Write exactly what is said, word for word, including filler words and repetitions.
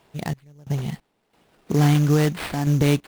as you're living it. Languid, sun-baked